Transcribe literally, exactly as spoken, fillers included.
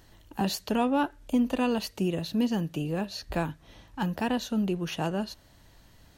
Es troba entre les tires més antigues que, encara són dibuixades,